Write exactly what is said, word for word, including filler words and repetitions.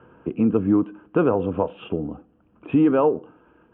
geïnterviewd terwijl ze vaststonden. Zie je wel,